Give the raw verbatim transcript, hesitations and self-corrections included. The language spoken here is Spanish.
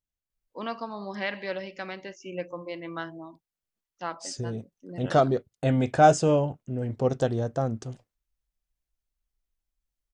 Uno como mujer biológicamente sí le conviene más, ¿no? Estaba Sí. pensando, tienes En razón. cambio, en mi caso no importaría tanto.